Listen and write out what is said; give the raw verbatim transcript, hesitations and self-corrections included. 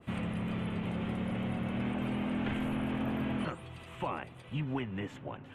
Fine, you win this one.